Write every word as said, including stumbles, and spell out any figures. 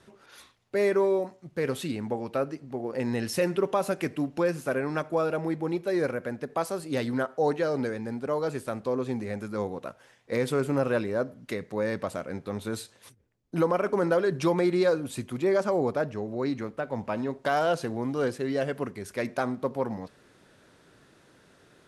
Pero, pero sí, en Bogotá, di- Bogo- en el centro pasa que tú puedes estar en una cuadra muy bonita y de repente pasas y hay una olla donde venden drogas y están todos los indigentes de Bogotá. Eso es una realidad que puede pasar. Entonces, lo más recomendable, yo me iría, si tú llegas a Bogotá, yo voy, yo te acompaño cada segundo de ese viaje porque es que hay tanto por mostrar.